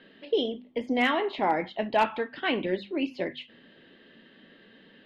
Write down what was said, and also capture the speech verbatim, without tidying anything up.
Heath is now in charge of Doctor Kinder's research.